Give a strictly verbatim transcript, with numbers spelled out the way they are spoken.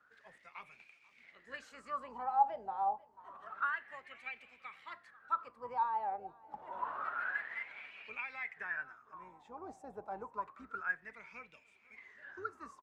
Of the oven. At least she's using her oven now. I caught her trying to cook a hot pocket with the iron. Well, I like Diana. I mean, she always says that I look like people I've never heard of. Who is this